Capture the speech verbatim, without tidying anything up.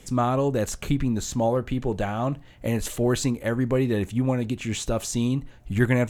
model that's keeping the smaller people down, and it's forcing everybody that if you want to get your stuff seen, you're gonna have